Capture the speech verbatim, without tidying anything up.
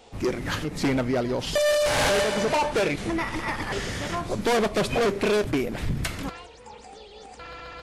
kirja. Nyt siinä vielä jossain. Löytyykö se paperi? Toivottavasti voit repiin.